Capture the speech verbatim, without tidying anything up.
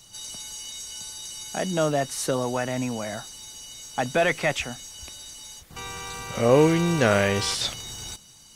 I'd know that silhouette anywhere. I'd better catch her. Oh, nice.